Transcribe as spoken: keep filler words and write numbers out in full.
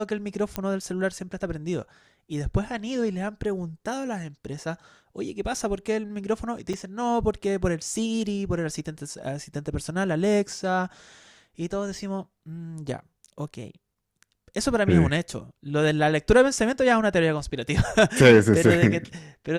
que el micrófono del celular siempre está prendido. Y después han ido y les han preguntado a las empresas, oye, ¿qué pasa? ¿Por qué el micrófono? Y te dicen, no, porque por el Siri, por el asistente, asistente personal, Alexa. Y todos decimos, mmm, ya, ok. Eso para mí sí. es un hecho. Lo de la lectura de pensamiento ya es una teoría conspirativa. Sí, sí, pero, sí. De que, pero